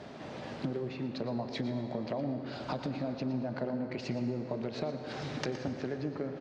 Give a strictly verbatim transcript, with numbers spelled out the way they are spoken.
nu reușim să luăm acțiune unul contra unul, atunci în acel moment în care noi câștigăm duelul cu adversarul, trebuie să înțelegem că